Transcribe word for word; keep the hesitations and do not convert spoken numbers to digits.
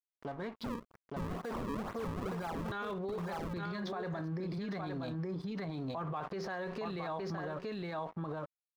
अपना वो एक्सपीरियंस वाले बंदे ही रहेंगे बंदे ही रहेंगे और बाकी सारे के ले ऑफ मगर के ले ऑफ मगर